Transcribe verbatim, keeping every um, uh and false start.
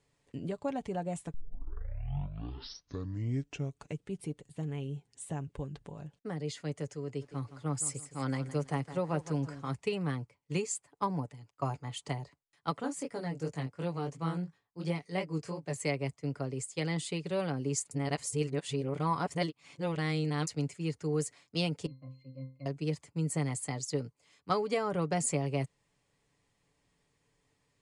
Gyakorlatilag ezt a csak egy picit zenei szempontból. Már is folytatódik a klasszik anekdoták rovatunk, a témánk Liszt, a modern karmester. A klasszik anekdoták rovatban ugye legutóbb beszélgettünk a Liszt jelenségről, a Liszt nerevszilgyosíróra, a Loráinám, mint virtuóz, milyen képességgel bírt, mint zeneszerző. Ma ugye arról beszélget